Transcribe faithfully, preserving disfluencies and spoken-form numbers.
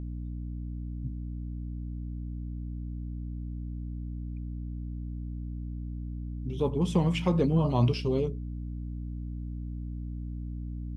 بالظبط. بص، هو مفيش حد عموما ما عندوش هوايه.